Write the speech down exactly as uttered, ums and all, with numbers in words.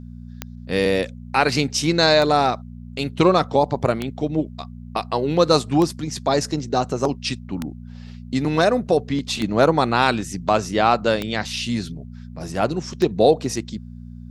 É, a Argentina, ela entrou na Copa, para mim, como a, a uma das duas principais candidatas ao título. E não era um palpite, não era uma análise baseada em achismo, baseada no futebol que essa equipe